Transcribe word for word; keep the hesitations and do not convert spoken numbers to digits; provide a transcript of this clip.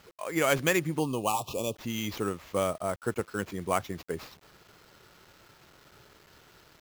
you know, as many people in the wax, N F T, sort of uh, uh, cryptocurrency and blockchain space